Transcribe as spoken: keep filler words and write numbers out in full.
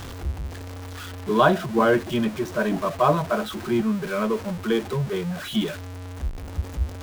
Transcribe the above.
LifeWire tiene que estar empapada para sufrir un drenado completo de energía.